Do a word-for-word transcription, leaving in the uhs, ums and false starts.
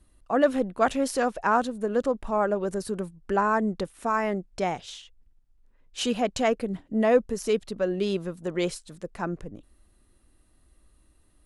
Olive had got herself out of the little parlour with a sort of blind, defiant dash. She had taken no perceptible leave of the rest of the company.